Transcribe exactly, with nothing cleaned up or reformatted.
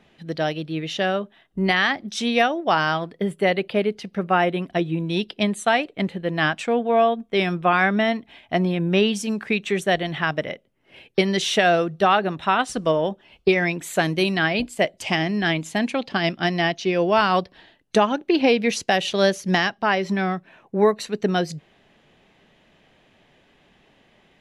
The Doggy Diva Show, Nat Geo Wild is dedicated to providing a unique insight into the natural world, the environment, and the amazing creatures that inhabit it. In the show Dog Impossible, airing Sunday nights at ten, nine Central Time on Nat Geo Wild, dog behavior specialist Matt Beisner works with the most